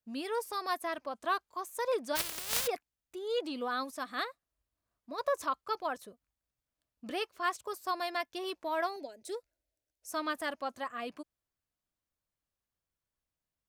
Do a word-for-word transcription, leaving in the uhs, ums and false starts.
मेरो समाचारपत्र कसरी जहिल्यै यति ढिलो आउँछ हँ? म त छक्क पर्छु। ब्रेकफास्टको समयमा केही पढौँ भन्छु, समाचारपत्र आइपुग्दैन।